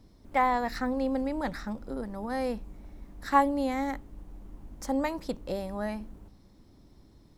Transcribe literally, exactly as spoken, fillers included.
แกแต่ครั้งนี้มันไม่เหมือนครั้งอื่นนะเว้ยครั้งเนี้ยฉันแม่งผิดเองเว้ย